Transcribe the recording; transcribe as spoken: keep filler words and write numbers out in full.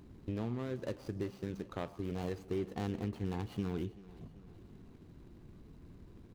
numerous exhibitions across the United States and internationally.